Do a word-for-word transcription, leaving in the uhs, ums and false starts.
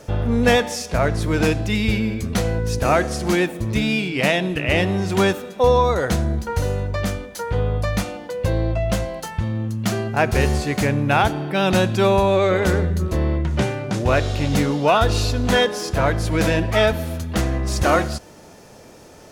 That starts with a D, starts with D and ends with or. I bet you can knock on a door. What can you wash? And that starts with an F, starts